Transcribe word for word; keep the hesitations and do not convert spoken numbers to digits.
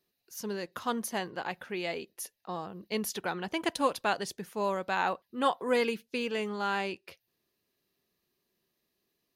some of the content that I create on Instagram. And I think I talked about this before, about not really feeling like